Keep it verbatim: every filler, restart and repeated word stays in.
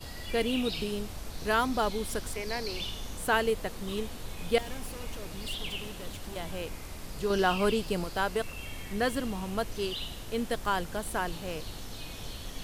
کریم الدین رام بابو سکسینہ نے سال تکمیل گیارہ سو چوبیس ہجری درج کیا ہے جو لاہوری کے مطابق نذر محمد کے انتقال کا سال ہے۔